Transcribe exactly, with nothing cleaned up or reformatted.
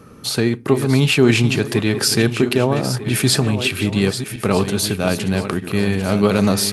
Não sei, provavelmente hoje em dia teria que ser, porque ela dificilmente viria pra outra cidade, né? Porque agora nasceu